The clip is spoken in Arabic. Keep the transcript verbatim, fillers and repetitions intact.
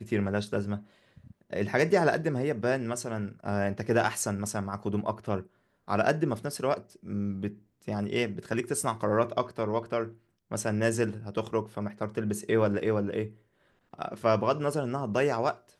كتير ملهاش لازمة. الحاجات دي على قد ما هي تبان مثلا آه انت كده احسن، مثلا معاك هدوم اكتر، على قد ما في نفس الوقت م، بت يعني ايه بتخليك تصنع قرارات اكتر واكتر. مثلا نازل هتخرج فمحتار تلبس ايه ولا ايه ولا ايه. آه، فبغض النظر انها تضيع وقت،